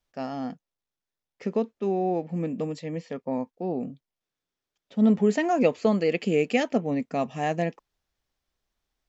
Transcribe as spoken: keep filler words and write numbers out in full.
그러니까 그것도 보면 너무 재밌을 것 같고 저는 볼 생각이 없었는데 이렇게 얘기하다 보니까 봐야 될